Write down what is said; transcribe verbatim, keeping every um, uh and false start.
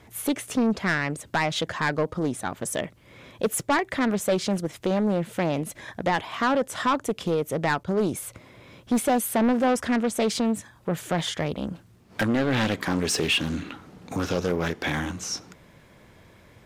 sixteen times by a Chicago police officer. It sparked conversations with family and friends about how to talk to kids about police. He says some of those conversations were frustrating. I've never had a conversation with other white parents